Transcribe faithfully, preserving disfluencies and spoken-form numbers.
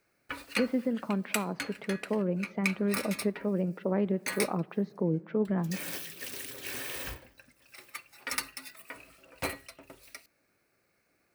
This is in contrast to tutoring centers or tutoring provided through after school programs.